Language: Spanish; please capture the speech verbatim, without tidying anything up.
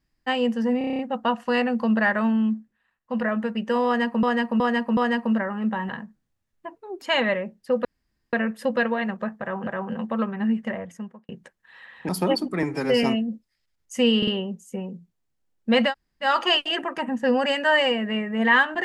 Y entonces mis papás fueron, compraron, compraron pepitona, compona, compona, compona, compraron empanadas. Es muy chévere, súper, súper bueno pues para uno, para uno por lo menos distraerse un poquito. No, suena súper interesante. Este, sí, sí. Me tengo, tengo que ir porque me estoy muriendo de, de, del hambre.